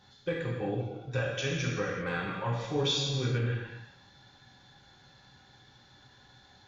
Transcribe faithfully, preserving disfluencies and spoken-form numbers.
Despicable that gingerbread men are forced to live in